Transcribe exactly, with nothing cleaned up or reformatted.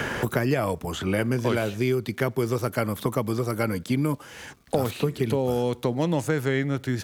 Κοκαλιά, όπως λέμε, όχι. Δηλαδή ότι κάπου εδώ θα κάνω αυτό, κάπου εδώ θα κάνω εκείνο. Όχι, αυτό και το, το μόνο βέβαιο είναι ότι